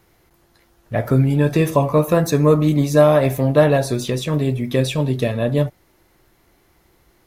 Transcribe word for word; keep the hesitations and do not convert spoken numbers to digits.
La communauté francophone se mobilisa et fonda l'Association d'éducation des Canadiens.